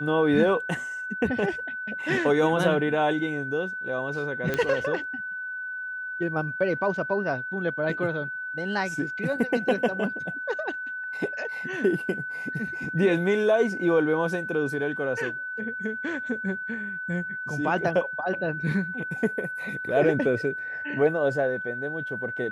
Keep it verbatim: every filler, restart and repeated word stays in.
nuevo video. Hoy vamos a abrir a alguien en dos, le vamos a sacar el corazón. Y el man, pere, pausa, pausa, pum, le para el corazón. Den like, sí. Suscríbanse mientras está muerto. diez mil likes y volvemos a introducir el corazón. Compartan, sí. compartan. Claro, entonces, bueno, o sea, depende mucho porque